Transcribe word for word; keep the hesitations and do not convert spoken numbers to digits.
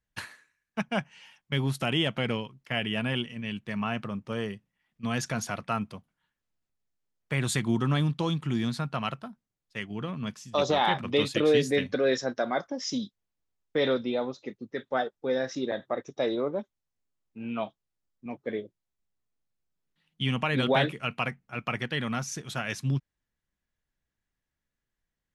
Me gustaría, pero caería en el, en el tema de pronto de no descansar tanto. Pero seguro no hay un todo incluido en Santa Marta. Seguro no existe. O Yo creo que de sea, pronto sí dentro de, existe. dentro de Santa Marta, sí, pero digamos que tú te pua- puedas ir al Parque Tayrona, no, no creo. Y uno para ir al Igual, parque, al parque, al parque Tayrona, se- o sea, es mucho